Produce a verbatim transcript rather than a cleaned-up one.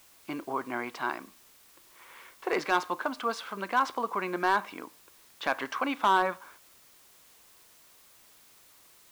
in ordinary time. Today's Gospel comes to us from the Gospel according to Matthew, chapter twenty-five,